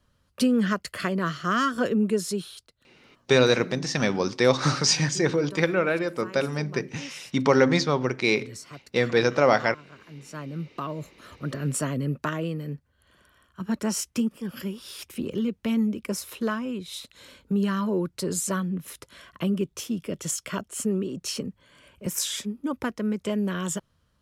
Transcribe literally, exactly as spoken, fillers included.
Ding hat keine Haare im Gesicht. Pero de repente se me volteó, o sea, se volteó el horario totalmente. Y por lo mismo, porque empecé a trabajar. An seinem Bauch und an seinen Beinen. Aber das Ding riecht wie lebendiges Fleisch, miaute sanft, ein getigertes Katzenmädchen. Es schnupperte mit der Nase